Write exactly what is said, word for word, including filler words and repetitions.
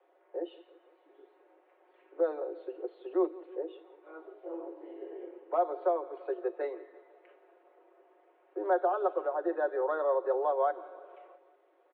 ايش؟ السجود ايش؟ باب السهو في السجدتين. فيما يتعلق بحديث ابي هريره رضي الله عنه